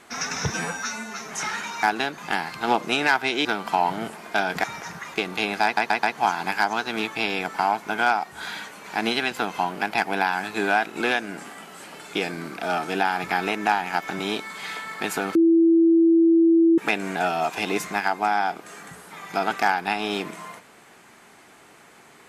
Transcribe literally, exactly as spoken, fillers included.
การเริ่มอ่าระบบนี้นะเพลย์อีกส่วนของเอ่อการเปลี่ยนเพลงซ้ายซ้ายซ้ายขวานะครับก็จะมีเพลย์กับพาวส์แล้วก็อันนี้จะเป็นส่วนของการแท็กเวลาก็คือว่าเลื่อนเปลี่ยนเอ่อเวลาในการเล่นได้ครับอันนี้เป็นส่วนเป็นเอ่อเพลย์ลิสต์นะครับว่าเราต้องการให้